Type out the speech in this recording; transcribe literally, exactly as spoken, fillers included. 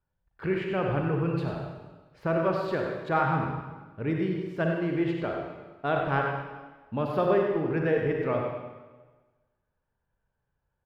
कृष्ण भन्नुहुन्छ, सर्वस्य चाहं हृदि सन्निविष्ट, अर्थात् म सबैको हृदयभित्र